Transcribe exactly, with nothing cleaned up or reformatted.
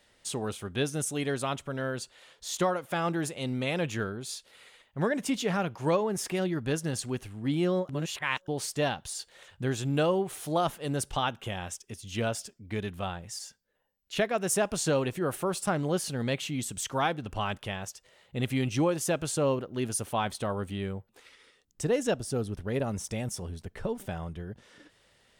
source for business leaders, entrepreneurs, startup founders, and managers. And we're going to teach you how to grow and scale your business with real steps. There's no fluff in this podcast. It's just good advice. Check out this episode. If you're a first-time listener, make sure you subscribe to the podcast. And if you enjoy this episode, leave us a five-star review. Today's episode is with Radon Stancil, who's the co-founder